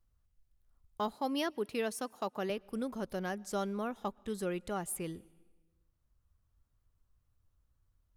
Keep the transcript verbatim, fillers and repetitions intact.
অসমীয়া পুথিৰচকসকলে কোনো ঘটনাত জন্মৰ শকটো জড়িত আছিল